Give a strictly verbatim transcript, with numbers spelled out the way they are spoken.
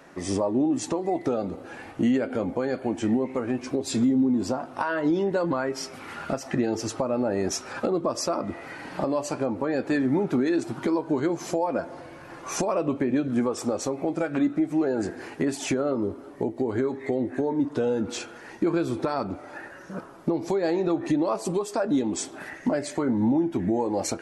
Os alunos estão voltando e a campanha continua para a gente conseguir imunizar ainda mais as crianças paranaenses. Ano passado, a nossa campanha teve muito êxito porque ela ocorreu fora, fora do período de vacinação contra a gripe e influenza. Este ano ocorreu concomitante e o resultado não foi ainda o que nós gostaríamos, mas foi muito boa a nossa campanha.